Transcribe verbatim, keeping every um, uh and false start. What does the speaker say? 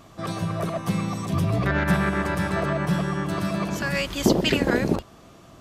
So this video